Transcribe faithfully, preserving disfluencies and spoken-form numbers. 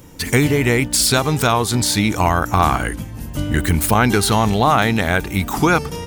eight eight eight, seven thousand, C R I. You can find us online at equip